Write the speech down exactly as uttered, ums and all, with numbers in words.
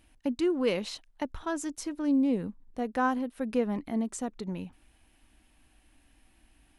I do wish I positively knew that God had forgiven and accepted me.